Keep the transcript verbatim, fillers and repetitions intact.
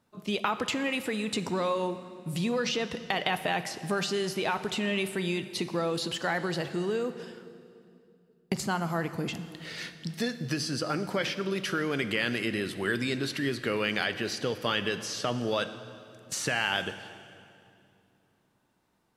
The opportunity for you to grow viewership at F X versus the opportunity for you to grow subscribers at Hulu, it's not a hard equation. This is unquestionably true, and again, it is where the industry is going. I just still find it somewhat sad